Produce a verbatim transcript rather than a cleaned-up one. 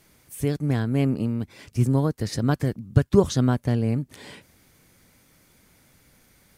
סרט מהמם עם תזמורת, שמעת, בטוח שמעת עליהם.